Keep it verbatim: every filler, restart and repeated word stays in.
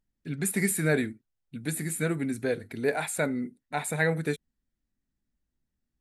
البيست كيس سيناريو. البيست كيس سيناريو بالنسبه لك اللي هي احسن احسن حاجه ممكن تعيش.